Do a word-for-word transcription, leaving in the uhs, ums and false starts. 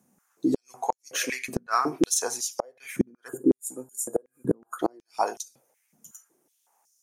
Janukowitsch legte dar, dass er sich weiter für den Recht des Präsidenten der Ukraine halte.